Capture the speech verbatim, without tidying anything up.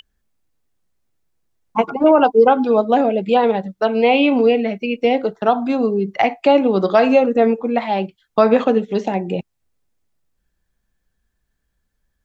هتلاقيه ولا بيربي والله ولا بيعمل، هتفضل نايم وهي اللي هتيجي تاكل تربي وتأكل وتغير وتعمل كل حاجة، هو بياخد الفلوس على الجاهز.